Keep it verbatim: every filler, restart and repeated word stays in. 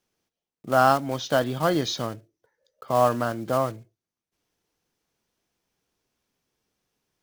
و مشتریهایشان، کارمندان